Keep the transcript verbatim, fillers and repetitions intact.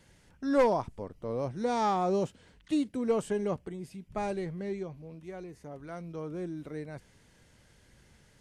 loas por todos lados, títulos en los principales medios mundiales hablando del renacimiento.